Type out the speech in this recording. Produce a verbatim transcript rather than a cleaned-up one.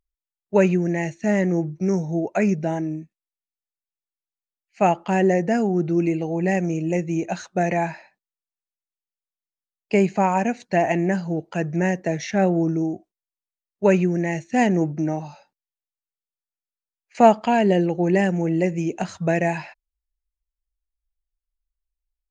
ويوناثان ابنه أيضا. فقال داود للغلام الذي أخبره: كيف عرفت أنه قد مات شاول ويوناثان ابنه؟ فقال الغلام الذي أخبره: